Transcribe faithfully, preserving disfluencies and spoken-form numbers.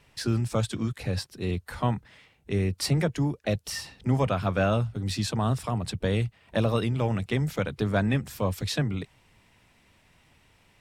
siden første udkast øh, kom. Øh, tænker du, at nu hvor der har været, hvad kan man sige, så meget frem og tilbage, allerede inden loven er gennemført, at det vil være nemt for for eksempel